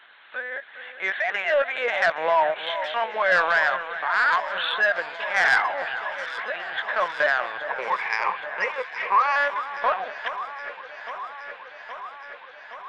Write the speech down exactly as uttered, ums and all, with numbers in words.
If any of you have lost somewhere around five or seven cows, please come down to the courthouse. They are prime boat.